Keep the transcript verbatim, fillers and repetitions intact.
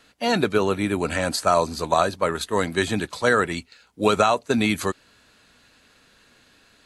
and ability to enhance thousands of lives by restoring vision to clarity without the need for